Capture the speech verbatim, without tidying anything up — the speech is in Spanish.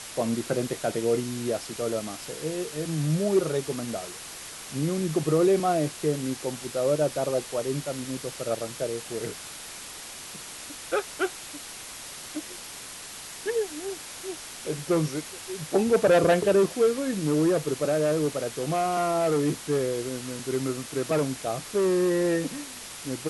con diferentes categorías y todo lo demás. Es, es muy recomendable. Mi único problema es que mi computadora tarda cuarenta minutos para arrancar el juego. Entonces, pongo para arrancar el juego y me voy a preparar algo para tomar, ¿viste? Me, me, me preparo un café, me